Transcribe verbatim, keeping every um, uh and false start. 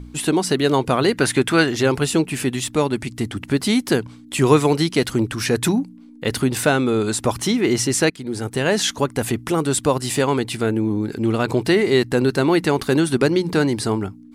Justement, c'est bien d'en parler parce que toi, j'ai l'impression que tu fais du sport depuis que tu es toute petite. Tu revendiques être une touche-à-tout, être une femme sportive et c'est ça qui nous intéresse. Je crois que tu as fait plein de sports différents mais tu vas nous, nous le raconter et tu as notamment été entraîneuse de badminton, il me semble.